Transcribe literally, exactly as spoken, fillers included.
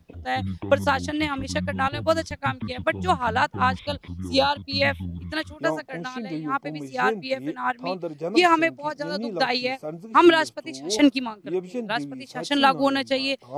होता है, प्रशासन ने हमेशा करनाल में बहुत अच्छा काम किया है, बट जो हालात आजकल सीआरपीएफ इतना छोटा-सा Now, करनाल है, यहाँ पे भी सीआरपीएफ एंड आर्मी, ये हमें बहुत ज़्यादा दुखदाई है। हम राष्ट्रपति शासन की मांग करते हैं, राष्ट्रपति शासन लागू होना चाहिए।